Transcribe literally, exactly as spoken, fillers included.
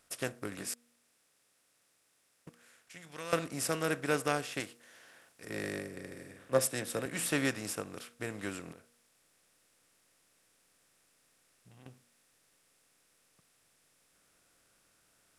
kent bölgesi. Çünkü buraların insanları biraz daha şey, ee, nasıl diyeyim sana, üst seviyede insanlar benim gözümde.